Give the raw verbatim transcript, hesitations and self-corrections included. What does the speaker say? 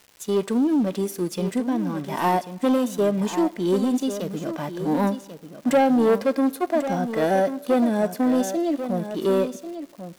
其中用的苏建追办弄了，原来些没手笔研究些个要把动，这米拖动粗把多个，点了从来新年空地。